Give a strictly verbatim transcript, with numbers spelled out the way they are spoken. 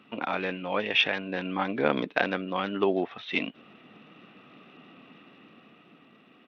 alle neu erscheinenden Manga mit einem neuen Logo versehen.